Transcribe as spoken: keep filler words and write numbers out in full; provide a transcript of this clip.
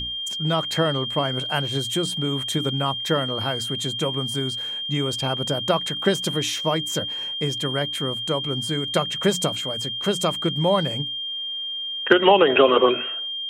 nocturnal primate, and it has just moved to the Nocturnal House, which is Dublin Zoo's newest habitat. Doctor Christopher Schweitzer is director of Dublin Zoo. Doctor Christoph Schweitzer. Christoph, good morning. Good morning, Jonathan.